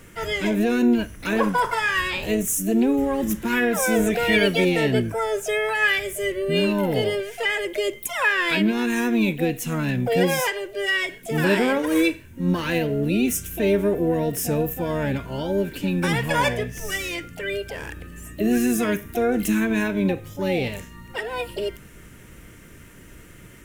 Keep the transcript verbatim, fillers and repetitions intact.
I've done... I've... It's the New World's Pirates of the Caribbean. Get them to close their eyes and we no. could have had a good time. I'm not having a good time. We had a bad time. Literally, my least favorite world so far in all of Kingdom I've Hearts. I've had to play it three times. This is our third time having to play it. And I hate